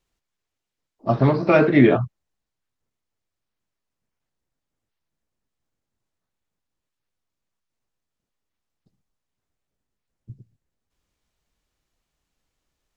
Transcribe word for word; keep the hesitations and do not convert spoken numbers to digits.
Hacemos otra de trivia.